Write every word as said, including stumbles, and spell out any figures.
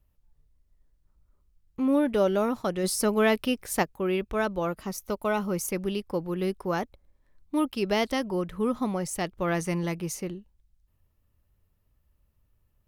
মোৰ দলৰ সদস্যগৰাকীক চাকৰিৰ পৰা বৰ্খাস্ত কৰা হৈছে বুলি ক'বলৈ কোৱাত মোৰ কিবা এটা গধুৰ সমস্যাত পৰা যেন লাগিছিল।